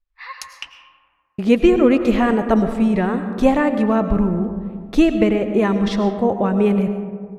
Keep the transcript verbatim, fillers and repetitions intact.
Gĩthiũrũrĩ kĩhana ta mũbira kĩa rangi wa mburuu kĩ mbere ya mũcongo wa mĩena.